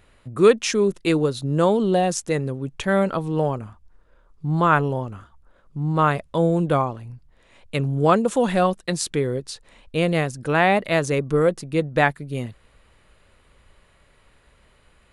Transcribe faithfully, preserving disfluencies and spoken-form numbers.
Good truth, it was no less than the return of Lorna, my Lorna, my own darling, in wonderful health and spirits, and as glad as a bird to get back again.